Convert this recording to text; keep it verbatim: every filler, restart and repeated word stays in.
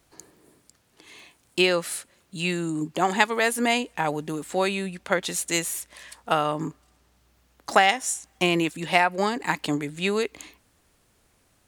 If you don't have a resume, I will do it for you. You purchase this um, class, and if you have one, I can review it